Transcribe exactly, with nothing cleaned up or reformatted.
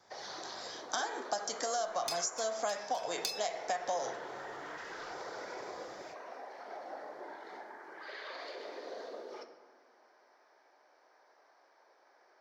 I'm particular about my stir-fried pork with black pepper.